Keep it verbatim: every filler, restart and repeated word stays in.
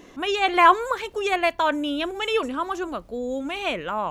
ไม่เย็นแล้วให้กูเย็นเลยตอนนี้มึงไม่ได้อยู่ในห้องประชุมกับกูไม่เห็นหรอก